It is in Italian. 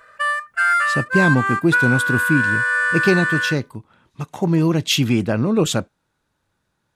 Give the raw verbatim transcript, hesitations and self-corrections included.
Sappiamo che questo è nostro figlio e che è nato cieco, ma come ora ci veda non lo sappiamo.